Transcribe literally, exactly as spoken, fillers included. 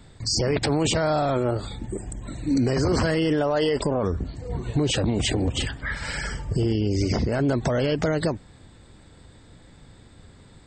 Se ha visto mucha medusa ahí en la Bahía de Corral, mucha, mucha, mucha. Y andan por allá y por acá.